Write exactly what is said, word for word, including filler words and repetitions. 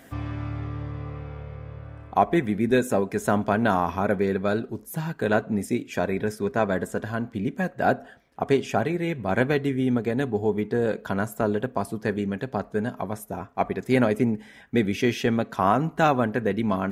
අපි විවිධ සෞඛ්‍ය සම්පන්න ආහාර වේලවල් උත්සාහ කළත් නිසි ශරීර සුවතා වැඩසටහන් පිළිපැද්දත් අපේ ශරීරයේ බර වැඩිවීම ගැන බොහෝ විට කනස්සල්ලට පසුතැවීමට පත්වන අවස්ථා අපිට තියෙනවා. ඉතින් මේ විශේෂයෙන්ම කාන්තාවන්ට දැඩි